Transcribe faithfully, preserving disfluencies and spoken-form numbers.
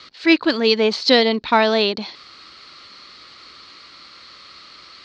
Frequently they stood and parleyed.